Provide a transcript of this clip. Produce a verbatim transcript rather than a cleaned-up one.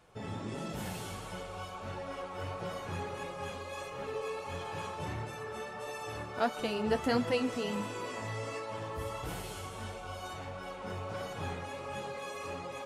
Ok, ainda tem um tempinho.